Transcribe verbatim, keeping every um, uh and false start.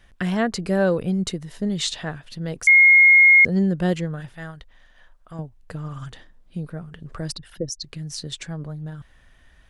I had to go into the finished half to make and in the bedroom I found... Oh, God, he groaned and pressed a fist against his trembling mouth.